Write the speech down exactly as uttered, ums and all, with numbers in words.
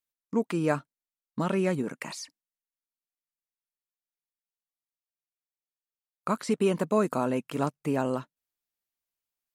Lukija Maria Jyrkäs. Kaksi pientä poikaa leikki lattialla.